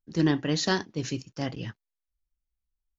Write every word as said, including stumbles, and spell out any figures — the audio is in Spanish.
de una empresa deficitaria.